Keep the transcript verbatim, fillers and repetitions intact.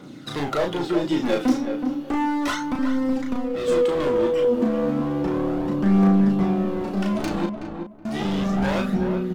Encore douze mille dix-neuf. Et je tourne en boucle. dix-neuf.